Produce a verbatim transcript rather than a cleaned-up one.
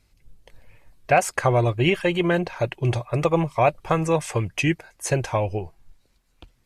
Das Kavallerieregiment hat unter anderem Radpanzer vom Typ Centauro.